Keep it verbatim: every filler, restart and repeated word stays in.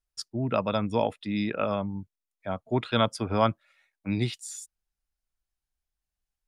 ist gut, aber dann so auf die, ähm, ja, Co-Trainer zu hören und nichts